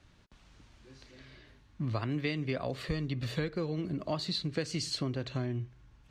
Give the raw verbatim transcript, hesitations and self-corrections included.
Wann werden wir aufhören, die Bevölkerung in Ossis und Wessis zu unterteilen?